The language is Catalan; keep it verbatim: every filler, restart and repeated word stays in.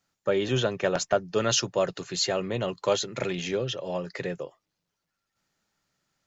Països en què l'Estat dóna suport oficialment al cos religiós o al credo.